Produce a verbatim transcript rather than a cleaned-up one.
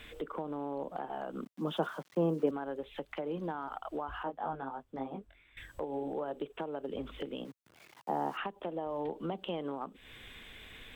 بيكونوا مشخصين بمرض السكري نوع واحد أو نوع اثنين وبيتطلب الإنسولين. حتى لو ما كانوا